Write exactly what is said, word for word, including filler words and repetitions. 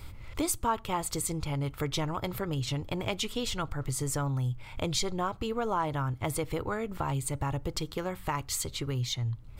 This podcast is intended for general information and educational purposes only and should not be relied on as if it were advice about a particular fact situation.